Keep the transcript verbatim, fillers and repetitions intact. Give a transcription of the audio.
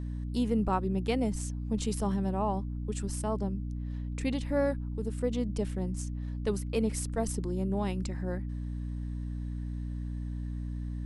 Even Bobby McGinnis, when she saw him at all, which was seldom, treated her with a frigid difference that was inexpressibly annoying to her.